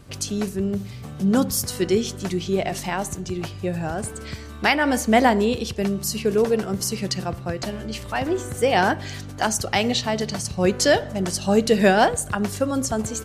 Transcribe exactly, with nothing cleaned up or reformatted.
Perspektiven nutzt für dich, die du hier erfährst und die du hier hörst. Mein Name ist Melanie, ich bin Psychologin und Psychotherapeutin und ich freue mich sehr, dass du eingeschaltet hast heute, wenn du es heute hörst, am fünfundzwanzigsten